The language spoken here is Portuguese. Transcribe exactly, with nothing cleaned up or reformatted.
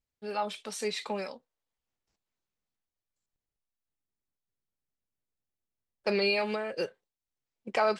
de dar uns passeios com ele. Também é uma. Acaba